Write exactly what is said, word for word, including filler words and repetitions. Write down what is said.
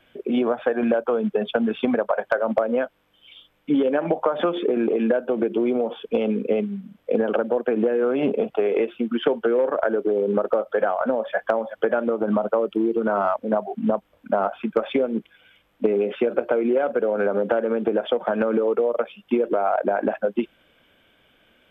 iba a ser el dato de intención de siembra para esta campaña. Y en ambos casos el, el dato que tuvimos en, en, en el reporte del día de hoy este, es incluso peor a lo que el mercado esperaba, ¿no? O sea, estamos esperando que el mercado tuviera una, una, una, una situación de cierta estabilidad, pero bueno, lamentablemente la soja no logró resistir la, la, las noticias